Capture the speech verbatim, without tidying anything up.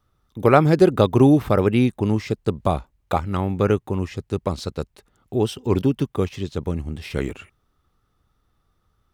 غلام حیدر گگروھ فروری کنۄہ شیتھ تہٕ باہ کہہَ نومبر کنۄہ شیتھ تہٕ پنژستتھ اوس اُردوٗ تہٕ کٲشرِ زبانہِ ہُنٛد شٲعر۔